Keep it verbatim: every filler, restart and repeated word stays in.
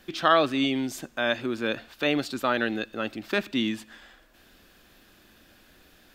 Charles Eames, uh, who was a famous designer in the nineteen fifties,